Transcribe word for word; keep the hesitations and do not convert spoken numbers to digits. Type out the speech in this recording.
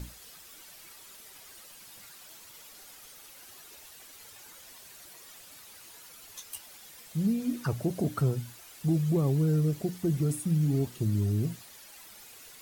Ní àkókò kan, gbogbo àwọn ẹranko péjọ sí ihò kìnìún.